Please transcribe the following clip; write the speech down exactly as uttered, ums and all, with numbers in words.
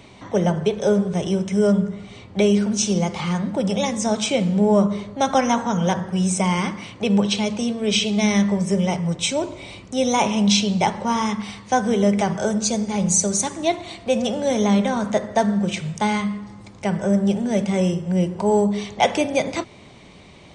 của lòng biết ơn và yêu thương. Đây không chỉ là tháng của những làn gió chuyển mùa mà còn là khoảng lặng quý giá để mỗi trái tim Regina cùng dừng lại một chút, nhìn lại hành trình đã qua và gửi lời cảm ơn chân thành sâu sắc nhất đến những người lái đò tận tâm của chúng ta. Cảm ơn những người thầy, người cô đã kiên nhẫn thắp